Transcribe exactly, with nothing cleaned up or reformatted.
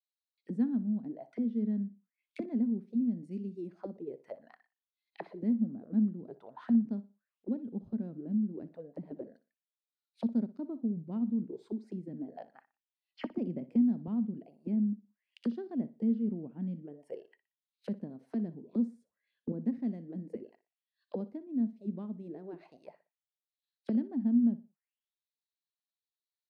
زعموا أن تاجرا كان له في منزله خابيتان، إحداهما مملوءة حنطة والأخرى مملوءة ذهبا، فترقبه بعض اللصوص زمانا، حتى إذا كان بعض الأيام تشغل التاجر عن المنزل فتغفله اللص ودخل المنزل وكمن في بعض نواحيه، فلما هم